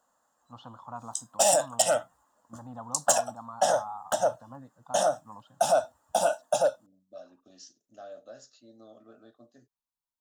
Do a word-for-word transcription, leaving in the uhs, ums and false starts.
no sé, mejorar la situación, o venir a Europa o ir a, a Norteamérica, no lo sé. Vale, pues la verdad es que no lo, lo he contemplado.